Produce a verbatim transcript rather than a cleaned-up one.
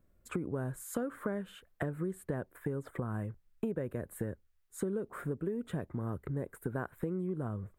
Streetwear so fresh, every step feels fly. eBay gets it. So look for the blue check mark next to that thing you love.